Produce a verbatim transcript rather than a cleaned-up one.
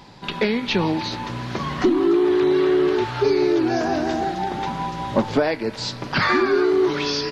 Angels. Or faggots.